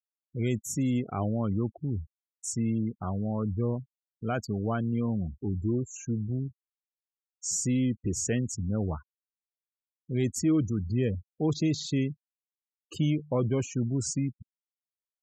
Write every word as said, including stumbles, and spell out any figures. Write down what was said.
Retí àwọn yòókù ti àwọn ọjọ́ láti wà ní ọ̀run òjò ṣubú sí pẹ̀sẹ́ǹtì mẹ́wàá. Retí òjò díẹ̀, ó ṣeé ṣe kí òjò ṣubú sí